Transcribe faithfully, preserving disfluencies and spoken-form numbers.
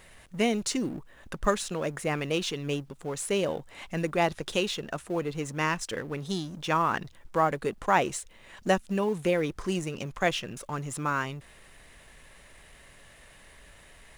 Then, too, the personal examination made before sale, and the gratification afforded his master when he, John, brought a good price, left no very pleasing impressions on his mind.